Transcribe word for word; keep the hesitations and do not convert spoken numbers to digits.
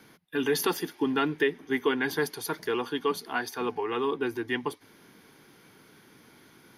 El resto circundante, rico en restos arqueológicos, ha estado poblado desde tiempos prehistóricos.